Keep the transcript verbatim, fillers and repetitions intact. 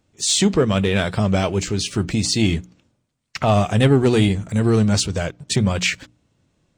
Super Monday Night Combat, which was for P C. Uh, I never really, I never really messed with that too much.